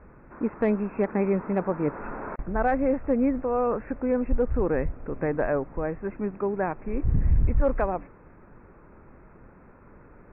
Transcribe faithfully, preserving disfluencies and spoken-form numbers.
i spędzić jak najwięcej na powietrzu. Na razie jeszcze nic, bo szykujemy się do córy tutaj do Ełku, a jesteśmy z Gołdapi i córka ma